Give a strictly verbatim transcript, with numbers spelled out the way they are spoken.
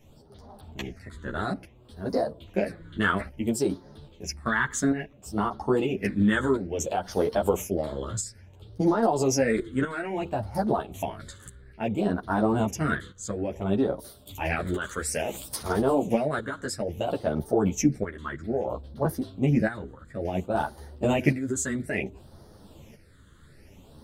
You picked it up. And it did. Good. Now, you can see there's cracks in it. It's not pretty. It never was actually ever flawless. You might also say, you know, I don't like that headline font. Again, I don't have time. So what can I do? I have Letraset. I know, well, I've got this Helvetica and forty-two point in my drawer. What if you, maybe that'll work? He'll like that. And I can do the same thing.